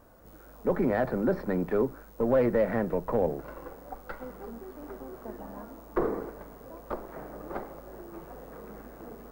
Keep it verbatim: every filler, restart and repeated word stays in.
looking at and listening to the way they handle calls.